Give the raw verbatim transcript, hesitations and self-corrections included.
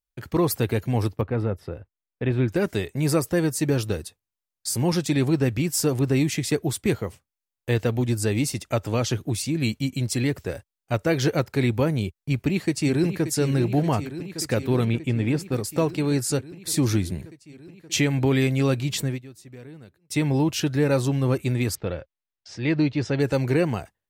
Так просто, как может показаться. Результаты не заставят себя ждать. Сможете ли вы добиться выдающихся успехов? Это будет зависеть от ваших усилий и интеллекта, а также от колебаний и прихотей рынка ценных бумаг, с которыми инвестор сталкивается всю жизнь. Чем более нелогично ведет себя рынок, тем лучше для разумного инвестора. Следуйте советам Грэма